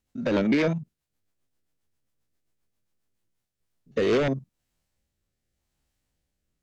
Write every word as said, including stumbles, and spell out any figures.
Te lo envío, te digo.